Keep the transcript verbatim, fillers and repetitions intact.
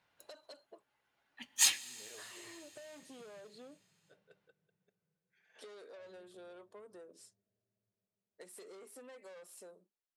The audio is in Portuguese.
Meu Deus. Ai, que ódio. Que, olha, eu juro por Deus. Esse, esse negócio